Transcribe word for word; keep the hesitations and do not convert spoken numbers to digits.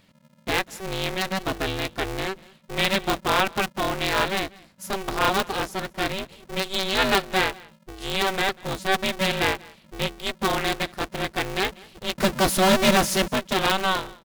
Tax नियमां दे बदलने कन्नै मेरे बपार पर पौने आह्ले संभावत असर करी मिगी इ'यां लगदा ऐ जि'यां मैं कुसै बी बेल्लै डिग्गी पौने दे खतरे कन्नै इक कसोई दी रस्सी पर चला ना।